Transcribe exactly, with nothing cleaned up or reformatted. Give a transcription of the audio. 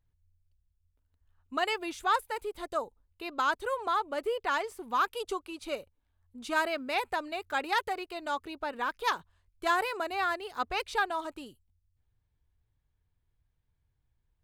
મને વિશ્વાસ નથી થતો કે બાથરૂમમાં બધી ટાઈલ્સ વાંકીચૂકી છે! જ્યારે મેં તમને કડિયા તરીકે નોકરી પર રાખ્યા ત્યારે મને આની અપેક્ષા નહોતી.